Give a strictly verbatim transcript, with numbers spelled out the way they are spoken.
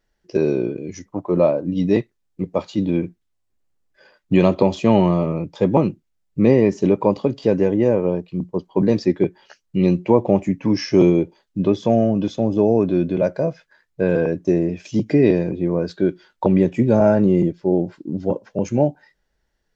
euh, je trouve que là, l'idée est partie de, d'une intention euh, très bonne. Mais c'est le contrôle qu'il y a derrière euh, qui me pose problème. C'est que euh, toi, quand tu touches euh, deux cents, deux cents euros de, de la C A F, euh, t'es fliqué. euh, Tu vois, est-ce que combien tu gagnes? Il faut, faut- franchement.